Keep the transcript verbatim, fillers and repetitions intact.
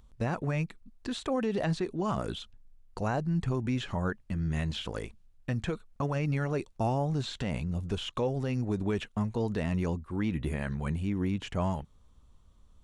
That wink, distorted as it was, gladdened Toby's heart immensely, and took away nearly all the sting of the scolding with which Uncle Daniel greeted him when he reached home.